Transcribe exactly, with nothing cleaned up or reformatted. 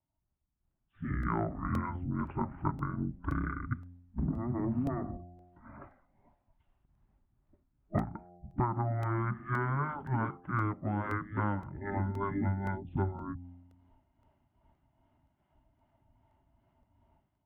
Sí, obvio, es mi referente. Ujú. Bueno, pero ella es la que baila la de la danza.